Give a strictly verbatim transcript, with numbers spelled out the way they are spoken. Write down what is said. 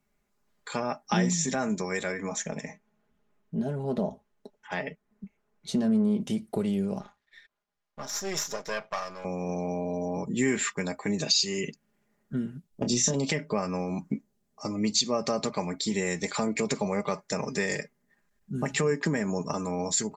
か、アイスうん。ランドを選びますかね。なるほど。はい。ちなみに、り、ご理由は？まあ、スイスだとやっぱあのー裕福な国だし、うん。実際に結構あの、あの道端とかも綺麗で環境とかも良かったので、まあ、うん。教育面もあの、すごく